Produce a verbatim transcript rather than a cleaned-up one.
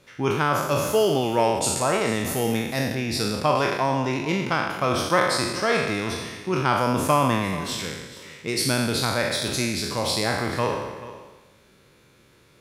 would have a formal role to play in informing M Ps and the public on the impact post-Brexit trade deals would have on the farming industry. Its members have expertise across the agriculture